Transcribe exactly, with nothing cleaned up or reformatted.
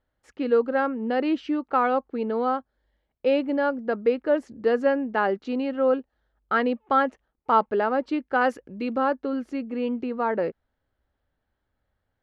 Kilogram nourish you काळो quinoa, एक नग द बेकर्स डझन दालचिनी रोल आनी पांच पापलांवाची कास दिभा तुलसी ग्रीन टी वाडय.